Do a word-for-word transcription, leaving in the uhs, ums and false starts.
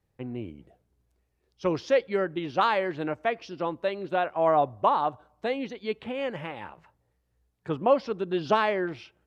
I need. So set your desires and affections on things that are above, things that you can have. Because most of the desires